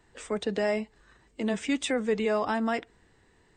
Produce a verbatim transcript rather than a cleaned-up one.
for today. In a future video, I might